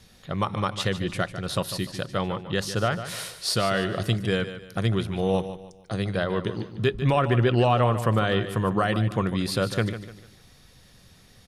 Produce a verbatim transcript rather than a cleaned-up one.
a much heavier track than a soft six at Belmont yesterday. So I think the I think it was more. I think they were a bit. It might have been a bit light on from a from a rating point of view. So it's going to be